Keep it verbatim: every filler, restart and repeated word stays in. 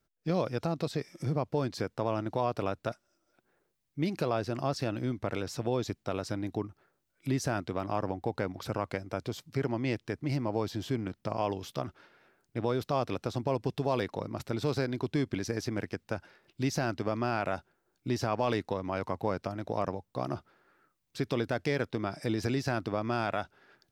Joo, ja tämä on tosi hyvä pointsi, että tavallaan niin kuin ajatella, että minkälaisen asian ympärille sä voisit tällaisen niin kuin lisääntyvän arvon kokemuksen rakentaa. Että jos firma miettii, että mihin mä voisin synnyttää alustan, niin voi just ajatella, että tässä on paljon puhuttu valikoimasta. Eli se on se niin kuin tyypillinen esimerkki, että lisääntyvä määrä lisää valikoimaa, joka koetaan niin kuin arvokkaana. Sitten oli tämä kertymä, eli se lisääntyvä määrä